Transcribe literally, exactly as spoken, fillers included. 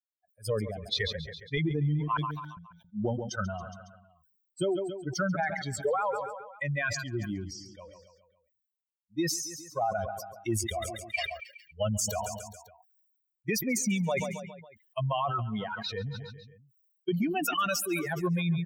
It's already got a chip in it. Maybe the new icon won't turn on. So return packages go out and nasty reviews go in. This product is garbage. One star. This may seem like a modern reaction, but humans honestly have remained